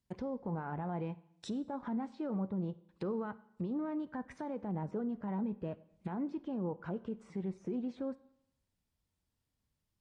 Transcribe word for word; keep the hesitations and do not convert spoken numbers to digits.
瞳子が現れ、聞いた話をもとに、童話、民話に隠された謎に絡めて、難事件を解決する推理小説。